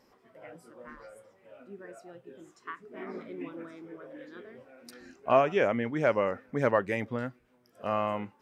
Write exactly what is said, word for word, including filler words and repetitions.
against the pass. Do you guys feel like you can attack them in one way more than another? Uh, yeah, I mean, we have our we have our game plan. Um,